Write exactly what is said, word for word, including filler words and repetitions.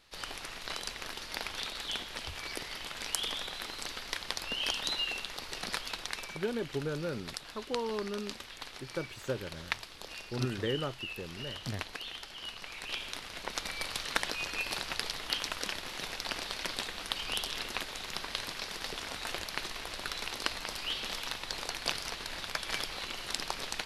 주변에 보면은 학원은 일단 비싸잖아요. 돈을 그렇죠. 내놨기 때문에. 네.